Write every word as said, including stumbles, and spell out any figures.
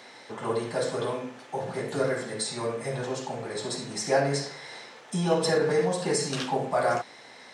folclóricas fueron objeto de reflexión en esos congresos iniciales, y observemos que si comparamos